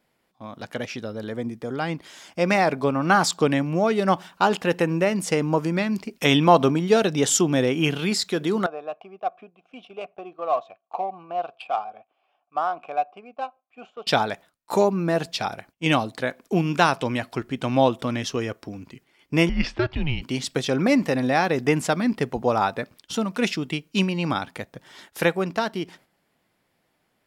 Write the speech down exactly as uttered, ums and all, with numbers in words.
la crescita delle vendite online, emergono, nascono e muoiono altre tendenze e movimenti e il modo migliore di assumere il rischio di una delle attività più difficili e pericolose, commerciare, ma anche l'attività più sociale, commerciare. Inoltre, un dato mi ha colpito molto nei suoi appunti. Negli Stati Uniti, specialmente nelle aree densamente popolate, sono cresciuti i mini market, frequentati